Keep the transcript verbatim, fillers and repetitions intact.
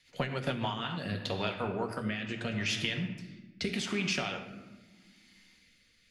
Point with Iman uh, to let her work her magic on your skin. Take a screenshot of it.